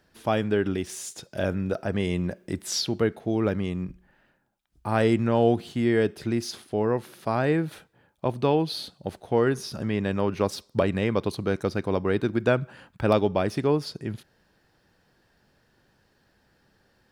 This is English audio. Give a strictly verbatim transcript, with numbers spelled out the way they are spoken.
Finder list. And I mean, it's super cool. I mean, I know here at least four or five of those, of course. I mean, I know just by name, but also because I collaborated with them. Pelago Bicycles. In